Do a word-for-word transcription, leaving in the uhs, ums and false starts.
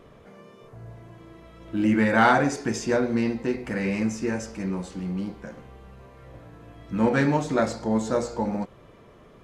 Liberar especialmente creencias que nos limitan. No vemos las cosas como